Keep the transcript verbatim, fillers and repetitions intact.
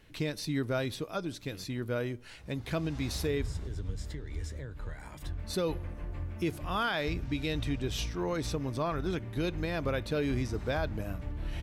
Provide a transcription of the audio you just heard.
can't see your value, so others can't see your value and come and be saved. This is a mysterious aircraft. So if I begin to destroy someone's honor, there's a good man, but I tell you he's a bad man.